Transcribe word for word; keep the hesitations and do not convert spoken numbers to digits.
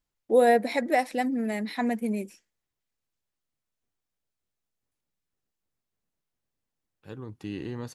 وبحب افلام محمد هنيدي. حلو. انت ايه مثلا